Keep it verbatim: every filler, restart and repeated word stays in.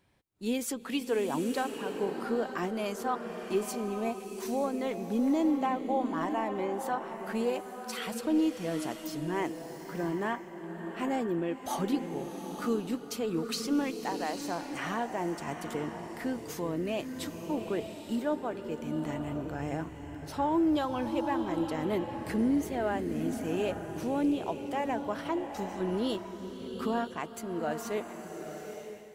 예수 그리스도를 영접하고 그 안에서 예수님의 구원을 믿는다고 말하면서 그의 자손이 되어졌지만, 그러나 하나님을 버리고 그 육체 욕심을 따라서 나아간 자들은 그 구원의 축복을 잃어버리게 된다는 거예요. 성령을 회방한 자는 금세와 내세에 구원이 없다라고 한 부분이 그와 같은 것을